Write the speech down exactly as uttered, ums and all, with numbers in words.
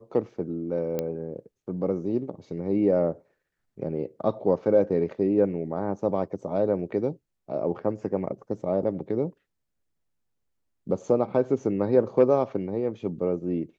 بفكر في ال- في البرازيل عشان هي يعني أقوى فرقة تاريخيا ومعاها سبعة كأس عالم وكده، أو خمسة كمان كأس عالم وكده. بس أنا حاسس إن هي الخدعة في إن هي مش البرازيل.